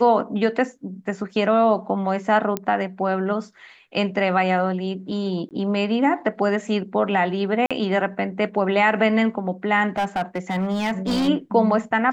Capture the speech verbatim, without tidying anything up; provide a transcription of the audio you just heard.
co- yo te, te sugiero como esa ruta de pueblos entre Valladolid y, y Mérida. Te puedes ir por la libre y de repente pueblear, venden como plantas, artesanías y como están